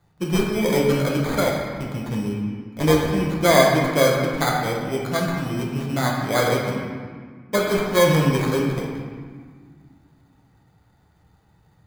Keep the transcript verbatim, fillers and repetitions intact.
The gate will open of itself, he continued, and as soon as God, who starts the castle, will come to you with his mouth wide open. But just throw him this open.